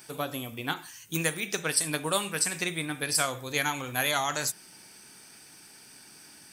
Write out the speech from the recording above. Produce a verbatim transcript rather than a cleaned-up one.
பார்த்தீங்க அப்படின்னா இந்த வீட்டு பிரச்சனை, இந்த குடோன் பிரச்சனை திருப்பி இன்னும் பெருசாக போகுது. ஏன்னா உங்களுக்கு நிறைய ஆர்டர்ஸ்